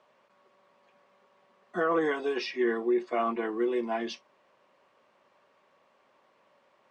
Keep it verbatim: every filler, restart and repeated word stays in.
Earlier this year we found a really nice